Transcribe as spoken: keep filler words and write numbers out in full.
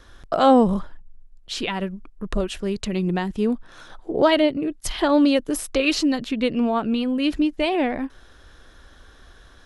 Oh, she added reproachfully, turning to Matthew. Why didn't you tell me at the station that you didn't want me and leave me there?